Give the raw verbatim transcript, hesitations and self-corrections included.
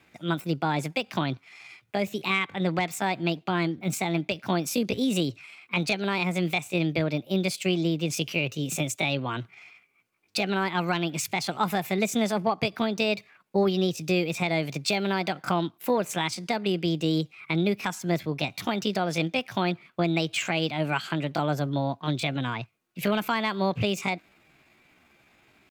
monthly buys of Bitcoin. Both the app and the website make buying and selling Bitcoin super easy, and Gemini has invested in building industry-leading security since day one. Gemini are running a special offer for listeners of What Bitcoin Did. All you need to do is head over to gemini.com forward slash WBD, and new customers will get twenty dollars in Bitcoin when they trade over one hundred dollars or more on Gemini. If you want to find out more, please head